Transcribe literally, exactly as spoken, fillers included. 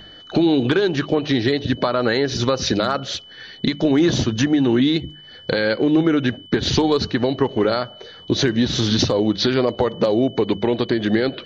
com um grande contingente de paranaenses vacinados e, com isso, diminuir é, o número de pessoas que vão procurar os serviços de saúde, seja na porta da U P A, do pronto atendimento